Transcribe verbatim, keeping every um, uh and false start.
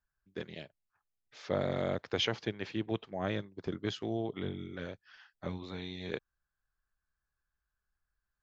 الدنيا. فاكتشفت ان في بوت معين بتلبسه لل او زي